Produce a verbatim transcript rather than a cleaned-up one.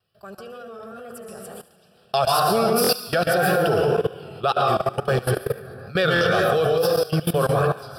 Continuă, rămâneți în viața. Asculți Viața Viitorului la Europa F M. Mergi la vot informați.